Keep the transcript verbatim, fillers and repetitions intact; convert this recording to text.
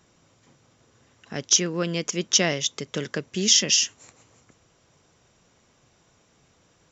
а чего не отвечаешь ты только пишешь